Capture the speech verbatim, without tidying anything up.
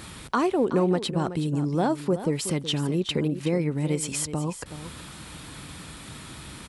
I don't know much about being in love with her, said Johnny, turning very red as he spoke.